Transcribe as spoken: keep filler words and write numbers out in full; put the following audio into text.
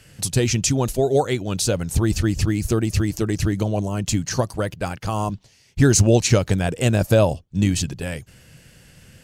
Consultation two one four or eight one seven, three three three, three three three three. Go online to truck wreck dot com. Here's Wolchuk and that N F L news of the day.